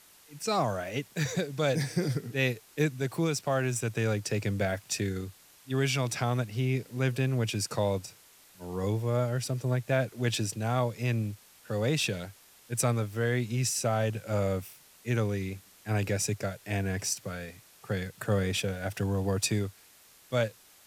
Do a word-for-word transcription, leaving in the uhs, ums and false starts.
it's all right. But they it, the coolest part is that they like take him back to the original town that he lived in, which is called Morova or something like that, which is now in Croatia. It's on the very east side of Italy, and I guess it got annexed by Croatia after World War Two. But